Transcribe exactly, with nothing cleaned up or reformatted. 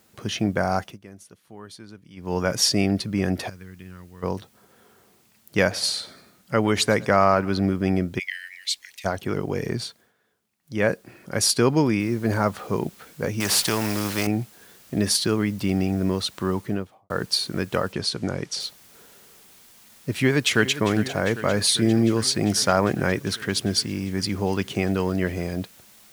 pushing back against the forces of evil that seem to be untethered in our world. Yes, I wish that God was moving in bigger, more spectacular ways. Yet, I still believe and have hope that he is still moving and is still redeeming the most broken of hearts in the darkest of nights. If you're the church-going type, I assume you will sing Silent Night this Christmas Eve as you hold a candle in your hand.